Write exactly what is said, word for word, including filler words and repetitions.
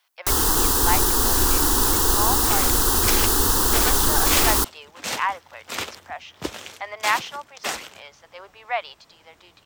Everything is light conductive with small particles. Inertia of gravity would be adequate to its suppression, and the national presumption is that they would be ready to do their duty.